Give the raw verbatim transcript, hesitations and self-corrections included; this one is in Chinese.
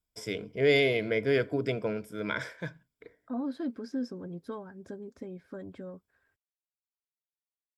行，因为每个月固定工资嘛。哦，所以不是什么你做完这个这一份就